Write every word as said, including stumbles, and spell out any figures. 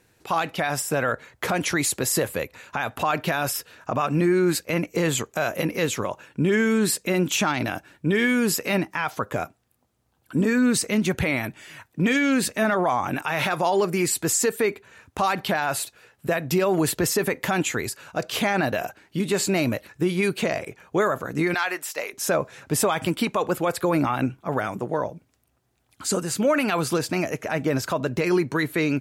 podcasts that are country specific. I have podcasts about news in Israel, uh, in Israel, news in China, news in Africa, news in Japan, news in Iran. I have all of these specific podcasts that deal with specific countries, uh, Canada, you just name it, the U K, wherever, the United States. So, so I can keep up with what's going on around the world. So this morning I was listening, again, it's called the Daily Briefing